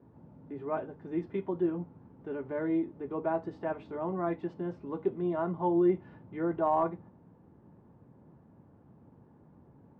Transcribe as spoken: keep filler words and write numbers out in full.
These right, because these people do, that are very, they go about to establish their own righteousness. Look at me, I'm holy, you're a dog.